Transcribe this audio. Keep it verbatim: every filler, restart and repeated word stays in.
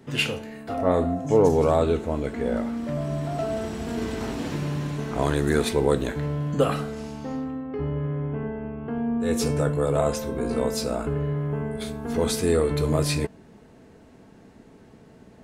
Ti šta? Pa prvo radio, pa onda Keva. A on je bio slobodnjak. Da. Deca tako rastu bez oca, postoji automatski